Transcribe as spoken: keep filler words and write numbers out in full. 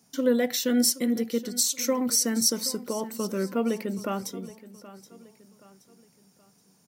elections indicated strong sense of support for the Republican Party.